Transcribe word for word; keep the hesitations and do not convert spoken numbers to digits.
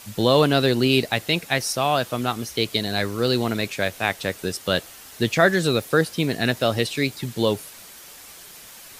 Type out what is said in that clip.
blow another lead. I think I saw, if I'm not mistaken, and I really want to make sure I fact check this, but the Chargers are the first team in N F L history to blow